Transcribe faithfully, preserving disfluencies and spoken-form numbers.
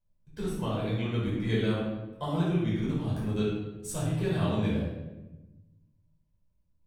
ഇത്ര സ്മാരകങ്ങളുടെ ഭിത്തിയെല്ലാം ആളുകൾ വികൃതമാക്കുന്നത് സഹിക്കാനാവുന്നില്ല.